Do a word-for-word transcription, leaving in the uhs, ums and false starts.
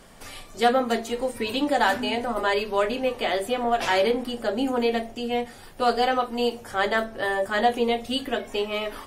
जब हम बच्चे को फीडिंग कराते हैं तो हमारी बॉडी में कैल्शियम और आयरन की कमी होने लगती है। तो अगर हम अपनी खाना खाना पीना ठीक रखते हैं